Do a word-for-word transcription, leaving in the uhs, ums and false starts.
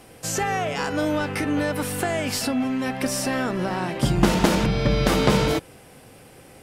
Say, I know I could never face someone that could sound like you.